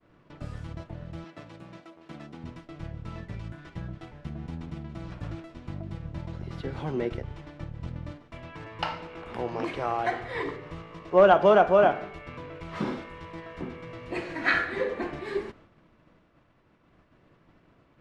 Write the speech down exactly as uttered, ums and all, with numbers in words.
Please, dear Lord, make it. Oh my God. Blow it up, blow it up, blow it up.